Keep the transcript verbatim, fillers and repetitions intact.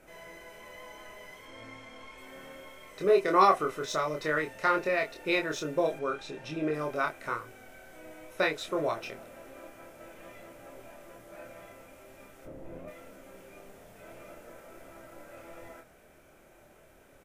To make an offer for Solitary, contact Anderson Boat Works at gmail dot com. Thanks for watching.